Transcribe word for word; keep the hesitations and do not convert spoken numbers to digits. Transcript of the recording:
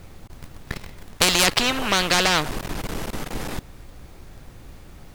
Eliakim Mangala.